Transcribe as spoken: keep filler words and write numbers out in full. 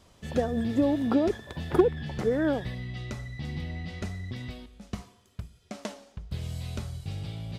Smells so good. Good girl.